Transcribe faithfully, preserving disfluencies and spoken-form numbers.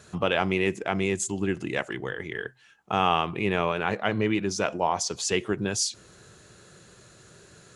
But I mean, it's, I mean, it's literally everywhere here. Um, you know, and I, I, maybe it is that loss of sacredness